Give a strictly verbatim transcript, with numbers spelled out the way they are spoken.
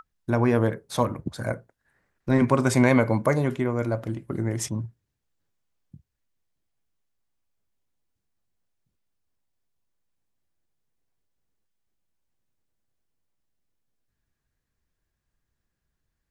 la voy a ver solo. O sea, no me importa si nadie me acompaña, yo quiero ver la película en el cine.